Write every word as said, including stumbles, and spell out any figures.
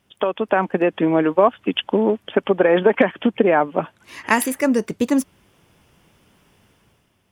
защото там, където има любов, всичко се подрежда както трябва. Аз искам да те питам,